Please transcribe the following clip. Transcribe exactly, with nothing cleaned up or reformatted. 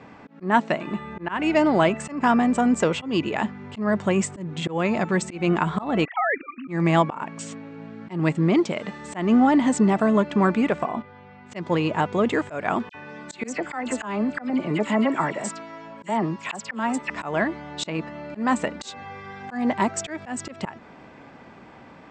Nothing, not even likes and comments on social media, can replace the joy of receiving a holiday card in your mailbox. And with Minted, sending one has never looked more beautiful. Simply upload your photo, choose a card design from an independent artist, then customize the color, shape, and message for an extra festive touch.